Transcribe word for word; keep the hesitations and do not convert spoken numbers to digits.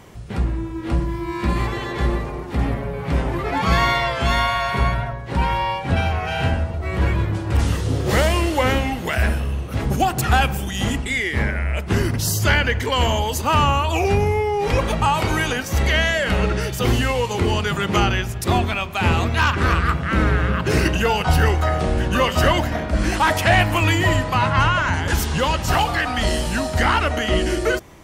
Well, well, well, what have we here? Santa Claus, huh? Ooh, I'm really scared. So you're the one everybody's talking about. You're joking. You're joking. I can't believe my eyes. You're joking me. You gotta be. This